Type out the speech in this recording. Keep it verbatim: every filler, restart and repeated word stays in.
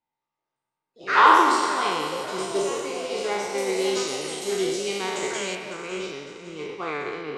The authors claim to specifically address variations due to geometric transformations in the acquired image.